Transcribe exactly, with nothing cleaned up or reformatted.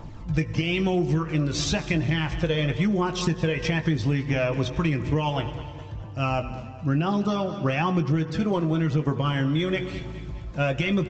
the game over in the second half today, and if you watched it today, Champions League uh, was pretty enthralling. Uh, Ronaldo, Real Madrid, two to one winners over Bayern Munich. Uh, game of